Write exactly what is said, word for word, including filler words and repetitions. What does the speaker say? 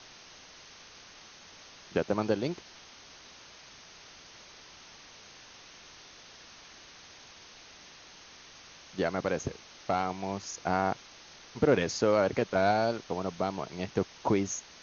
Ya te mandé el link. Ya me aparece. Vamos a Progreso, a ver qué tal, cómo nos vamos en estos quiz